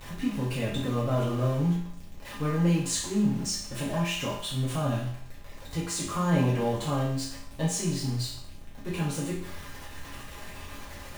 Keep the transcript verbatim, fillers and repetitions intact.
People care to go about alone, where a maid screams if an ash drops from the fire, takes to crying at all times and seasons, becomes the vic-